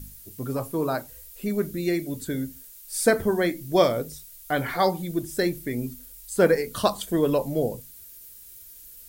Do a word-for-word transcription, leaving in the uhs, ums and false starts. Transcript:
because I feel like he would be able to separate words and how he would say things so that it cuts through a lot more.